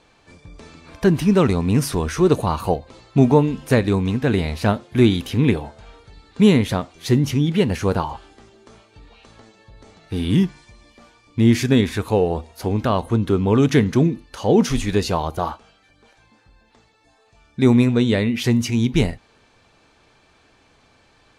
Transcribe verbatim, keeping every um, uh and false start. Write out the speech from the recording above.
但听到柳明所说的话后，目光在柳明的脸上略一停留，面上神情一变地说道：咦，你是那时候从大混沌魔罗阵中逃出去的小子？柳明闻言神情一变，